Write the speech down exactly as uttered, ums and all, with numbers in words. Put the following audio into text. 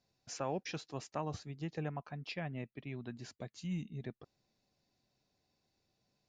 Сообщество стало свидетелем окончания периода деспотии и репрессий.